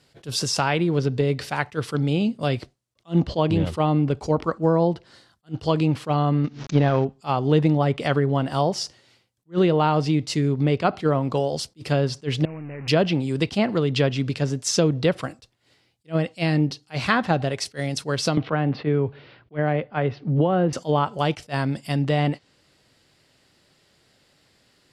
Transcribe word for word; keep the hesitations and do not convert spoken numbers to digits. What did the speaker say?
of society was a big factor for me, like unplugging yeah. from the corporate world, unplugging from, you know, uh, living like everyone else really allows you to make up your own goals because there's no one there judging you. They can't really judge you because it's so different. You know, and, and I have had that experience where some friends who, where I, I was a lot like them, and then